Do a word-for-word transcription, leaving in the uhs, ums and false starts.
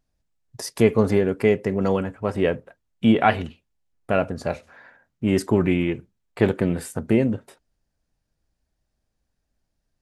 Es que considero que tengo una buena capacidad y ágil para pensar y descubrir qué es lo que nos están pidiendo.